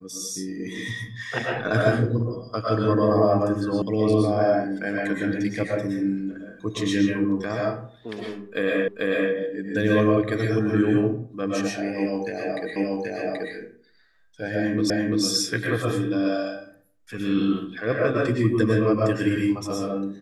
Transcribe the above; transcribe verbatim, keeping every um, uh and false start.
بصي. آخر آخر مرة عملت زون كلوز معايا، فاهم، كلمت كابتن كوتش جيم وبتاع. مم. آه، آه، اداني وجبة كده كل يوم بمشي عليها وبتاع وكده وبتاع وكده. فاهم، بس فاهم بس الفكرة في ال في الحاجات بقى اللي بتيجي قدام اللي هو بتغريك مثلا.